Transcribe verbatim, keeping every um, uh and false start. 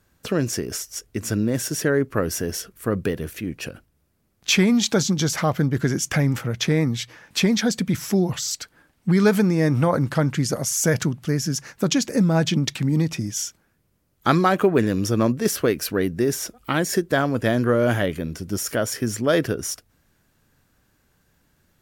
Arthur insists it's a necessary process for a better future. Change doesn't just happen because it's time for a change. Change has to be forced. We live in the end not in countries that are settled places. They're just imagined communities. I'm Michael Williams, and on this week's Read This, I sit down with Andrew O'Hagan to discuss his latest